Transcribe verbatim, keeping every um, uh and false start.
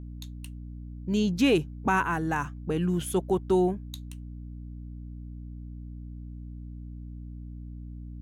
Niger pa ààlà pẹ̀lú Sokoto.